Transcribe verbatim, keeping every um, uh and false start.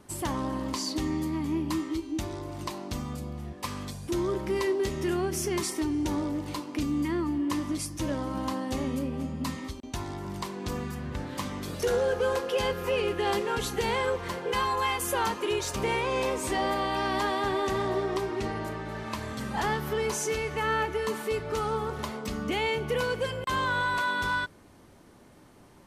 Sargem, porque me trouxe este amor que não me destrói. Tudo que a vida nos deu não é só tristeza. A felicidade ficou dentro de nós.